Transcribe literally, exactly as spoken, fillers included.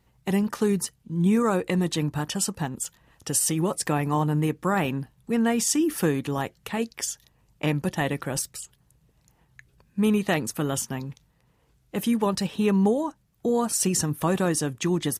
It includes neuroimaging participants to see what's going on in their brain when they see food like cakes and potato crisps. Many thanks for listening. If you want to hear more or see some photos of George's